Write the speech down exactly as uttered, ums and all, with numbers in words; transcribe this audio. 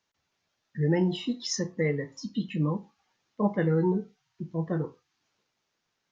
Le magnifique s'appelle typiquement Pantalone ou Pantalon.